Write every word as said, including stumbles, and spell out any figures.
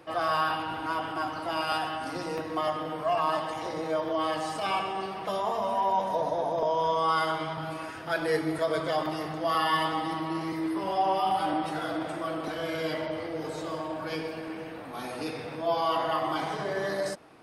กานามกาเยมันราเทวสันโตอันหนึ่งข้าพเจ้ามีความยินดีขออัญเชิญชวนเทพผู้ทรงฤทธิ์มหิทธวรมเห